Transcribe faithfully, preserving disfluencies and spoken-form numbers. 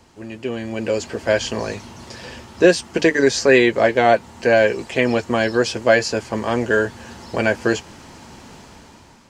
when you're doing windows professionally. This particular sleeve I got uh, came with my Versa Visa from Unger when I first